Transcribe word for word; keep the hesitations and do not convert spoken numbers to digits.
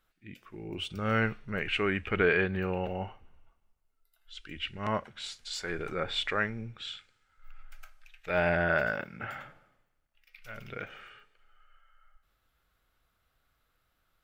equals no. Make sure you put it in your speech marks to say that they're strings. Then and if